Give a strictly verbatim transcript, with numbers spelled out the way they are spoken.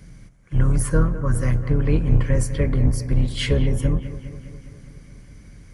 Louisa was actively interested in spiritualism.